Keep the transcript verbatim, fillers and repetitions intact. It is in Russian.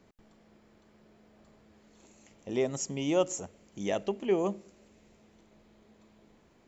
лена смеется я туплю